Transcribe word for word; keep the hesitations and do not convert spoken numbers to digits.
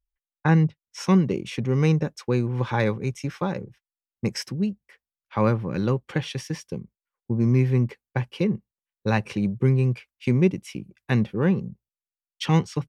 and Sunday should remain that way with a high of eighty-five. Next week, however, a low pressure system will be moving back in, likely bringing humidity and rain. Chance of